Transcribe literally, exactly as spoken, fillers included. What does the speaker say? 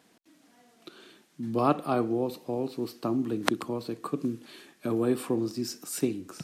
But I was also stumbling because I couldn't away from these things.